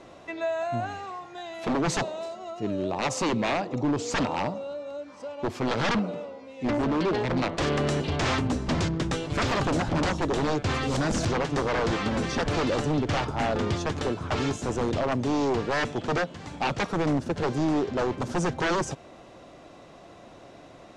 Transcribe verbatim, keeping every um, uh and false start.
في الوسط في العاصمة يقولوا صنعاء، وفي الغرب يقولوا له غرناطة. فكرة ان احنا ناخد اغنية وناس جابت لي غرايب من الشكل القديم بتاعها الشكل الحديث زي الار ام بي والراب وكده، اعتقد ان الفكرة دي لو اتنفذت كويس